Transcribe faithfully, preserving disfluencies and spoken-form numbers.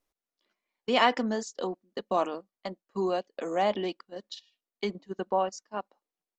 The alchemist opened a bottle and poured a red liquid into the boy's cup.